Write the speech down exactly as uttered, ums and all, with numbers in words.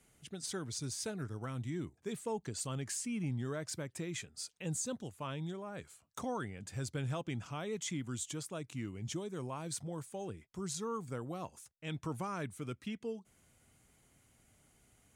Management services centered around you. They focus on exceeding your expectations and simplifying your life. Corient has been helping high achievers just like you enjoy their lives more fully, preserve their wealth, and provide for the people